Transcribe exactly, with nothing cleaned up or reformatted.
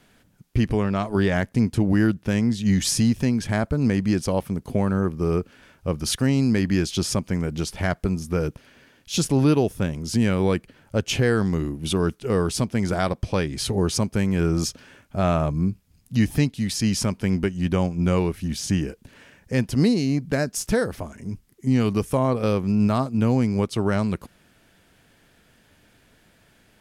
people are not reacting to weird things. You see things happen. Maybe it's off in the corner of the of the screen. Maybe it's just something that just happens, that it's just little things, you know, like a chair moves or or something's out of place, or something is um, you think you see something, but you don't know if you see it. And to me, that's terrifying. You know, the thought of not knowing what's around the corner.